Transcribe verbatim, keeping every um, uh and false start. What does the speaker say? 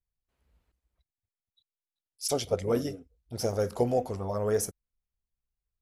Sinon, j'ai pas de loyer. Donc ça va être comment quand je vais avoir un loyer à cette...